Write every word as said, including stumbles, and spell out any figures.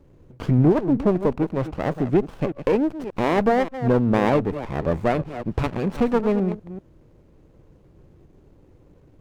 Knotenpunkt Saarbrückener Straße wird verengt, aber normal befahrbar sein. Ein paar Einschränkungen